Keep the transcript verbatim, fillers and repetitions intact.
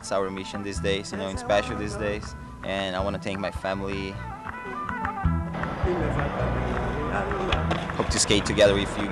It's our mission these days, you know, it's special these days, and I want to thank my family. Hope to skate together with you.